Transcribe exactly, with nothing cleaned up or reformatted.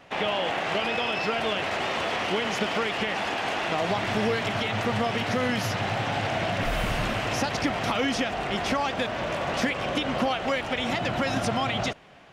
Goal, running on adrenaline, wins the free kick. Oh, wonderful work again from Robbie Kruse. Such composure. He tried the trick, it didn't quite work, but he had the presence of mind. He just